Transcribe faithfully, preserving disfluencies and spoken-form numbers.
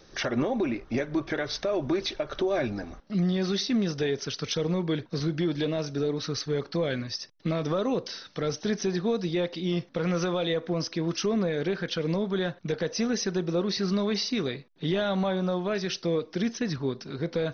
Чарнобыль як бы перастаў быць актуальным. Мне зусім не здаецца, што Чарнобыль згубіў для нас, беларусаў, сваю актуальнасць. Наадварот, праз трыццаць год, як і прагназавалі японскія вучоныя, рэха Чарнобыля дакацілася да Беларусі з новай сілай. Я маю на ўвазе, што трыццаць год – гэта